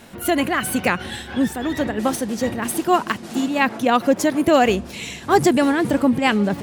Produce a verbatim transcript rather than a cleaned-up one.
Classica. Un saluto dal vostro D J classico Attilia Chioco Cernitori. Oggi abbiamo un altro compleanno da